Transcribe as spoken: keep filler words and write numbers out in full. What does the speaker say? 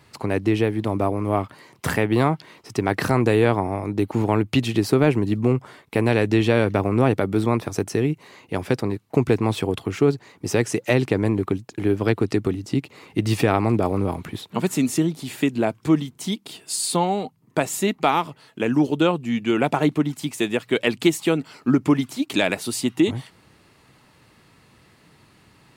Ce qu'on a déjà vu dans Baron Noir, très bien. C'était ma crainte d'ailleurs en découvrant le pitch des Sauvages. Je me dis, bon, Canal a déjà Baron Noir, il n'y a pas besoin de faire cette série. Et en fait, on est complètement sur autre chose. Mais c'est vrai que c'est elle qui amène le, le vrai côté politique, et différemment de Baron Noir en plus. En fait, c'est une série qui fait de la politique sans passer par la lourdeur du, de l'appareil politique. C'est-à-dire qu'elle questionne le politique, la, la société, ouais.